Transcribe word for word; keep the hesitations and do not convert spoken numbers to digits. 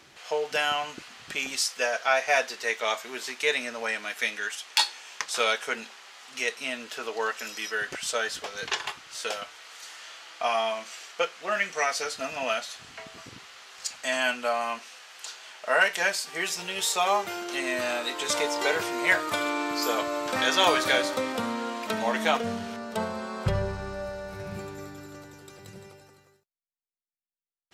hold down piece that I had to take off. It was getting in the way of my fingers, so I couldn't get into the work and be very precise with it. So, um, but learning process nonetheless. And um, alright guys, here's the new saw, and it just gets better from here. So, as always guys, more to come.